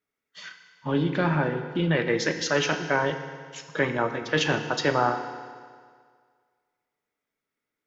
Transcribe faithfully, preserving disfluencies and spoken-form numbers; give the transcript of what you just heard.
我依家喺堅尼地城西長街，附近有停車場泊車嗎